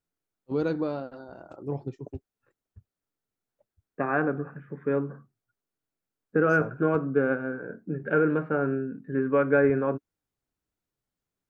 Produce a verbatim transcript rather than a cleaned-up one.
طب ايه رايك بقى نروح نشوفه؟ تعالى نروح نشوف، يلا. ايه رأيك خلصان. نقعد آه، نتقابل مثلا الأسبوع الجاي، نقعد